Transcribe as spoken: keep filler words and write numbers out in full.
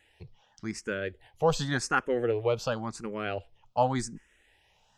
At least uh, forces you to stop over to the website once in a while. Always